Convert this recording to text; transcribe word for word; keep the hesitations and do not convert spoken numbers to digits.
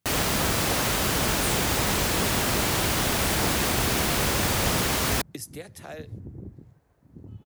Ist der Teil